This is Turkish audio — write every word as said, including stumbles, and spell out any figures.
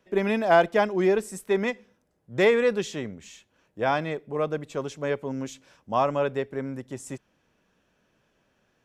Depremin erken uyarı sistemi devre dışıymış. Yani burada bir çalışma yapılmış. Marmara depremindeki sistem